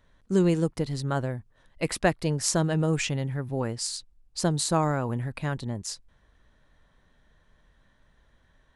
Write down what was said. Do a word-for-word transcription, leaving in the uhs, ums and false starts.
Louis looked at his mother, expecting some emotion in her voice, some sorrow in her countenance.